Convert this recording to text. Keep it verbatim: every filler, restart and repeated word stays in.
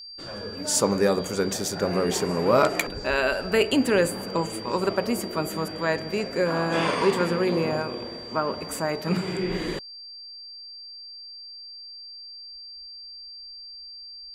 Some of the other presenters have done very similar work. Uh, the interest of, of the participants was quite big, uh, which was really, uh, well, exciting.